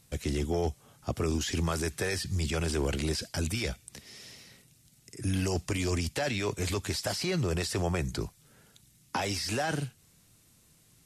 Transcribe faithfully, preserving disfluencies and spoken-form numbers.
que llegó a producir más de tres millones de barriles al día. Lo prioritario es lo que está haciendo en este momento: aislar